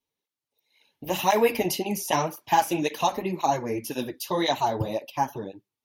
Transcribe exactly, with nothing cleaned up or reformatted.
The highway continues south, passing the Kakadu Highway to the Victoria Highway at Katherine.